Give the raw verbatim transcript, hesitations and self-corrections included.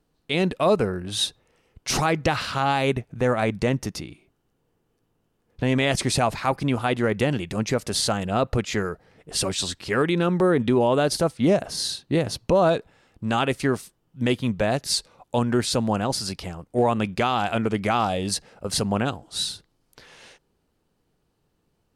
and others tried to hide their identity. Now you may ask yourself, how can you hide your identity? Don't you have to sign up, put your social security number and do all that stuff? Yes, yes, but not if you're f- making bets under someone else's account or on the guy under the guise of someone else.